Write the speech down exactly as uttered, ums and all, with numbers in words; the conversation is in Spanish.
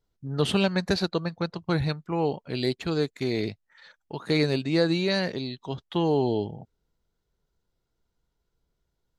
No solamente se toma en cuenta, por ejemplo, el hecho de que, ok, en el día a día el costo